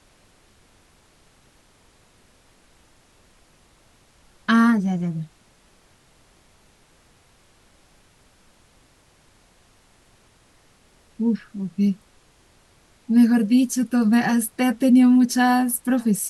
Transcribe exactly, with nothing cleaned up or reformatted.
Ah, ya, ya, ya. Uf, ok. Mejor dicho, tú me has, te has tenido muchas profesiones.